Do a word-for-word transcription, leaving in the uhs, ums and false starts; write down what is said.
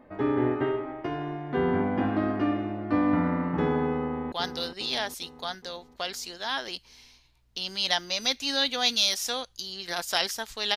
Cuántos días y cuándo, cuál ciudad. Y, y mira, me he metido yo en eso y la salsa fue la